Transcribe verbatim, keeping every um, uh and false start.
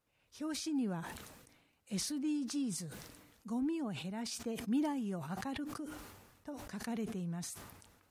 表紙には エスディージーズ ゴミを減らして未来を明るくと書かれています。